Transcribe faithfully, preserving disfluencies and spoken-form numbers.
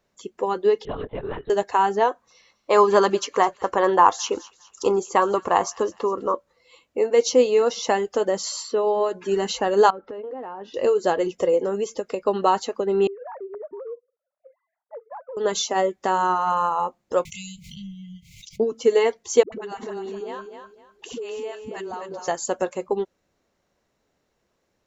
tipo a due chilometri e mezzo da casa e usa la bicicletta per andarci, iniziando presto il turno. Invece io ho scelto adesso di lasciare l'auto in garage e usare il treno, visto che combacia con i miei una scelta proprio mm, utile sia per la famiglia che per l'auto stessa, perché comunque